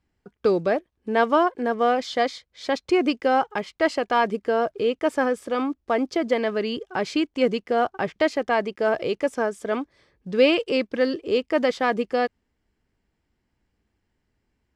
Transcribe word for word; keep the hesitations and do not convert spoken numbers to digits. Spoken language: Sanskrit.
अक्टोबर् नव नव शश् षष्ट्यधिक अष्टशताधिक एकसहस्रं पञ्च जनवरी अशीत्यधिक अष्टशताधिक एकसहस्रं द्वे एप्रिल् एकादशाधिक